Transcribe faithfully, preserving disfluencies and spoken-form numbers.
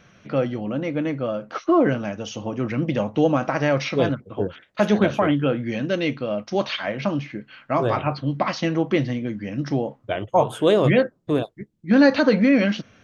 那个有了那个那个客人来的时候，就人比较多嘛，大家要吃饭的时候，他就会放一个圆的那个桌台上去，然后把它从八仙桌变成一个圆桌。圆桌，所有圆对，原来它的渊源是